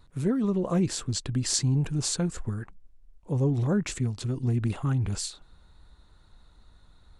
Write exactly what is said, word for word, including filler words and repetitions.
Very little ice was to be seen to the southward, although large fields of it lay behind us.